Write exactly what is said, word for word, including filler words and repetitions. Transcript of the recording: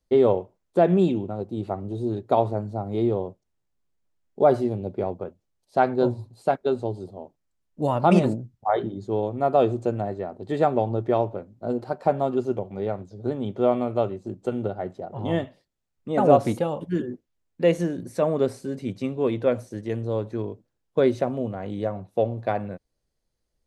也有在秘鲁那个地方，就是高山上也有外星人的标本，三根哦，三根手指头。哇，他们也是秘鲁怀疑说那到底是真的还是假的，就像龙的标本，但是他看到就是龙的样子，可是你不知道那到底是真的还假的，因哦，为你也但知道，是我比较类似生物的尸体，经过一段时间之后就会像木乃伊一样风干了，